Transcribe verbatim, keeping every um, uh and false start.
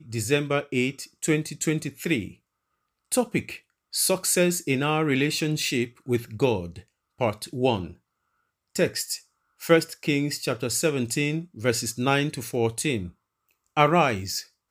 December eighth, twenty twenty-three. Topic: Success in our relationship with God, Part one. Text: First Kings chapter seventeen, verses nine to fourteen. Arise,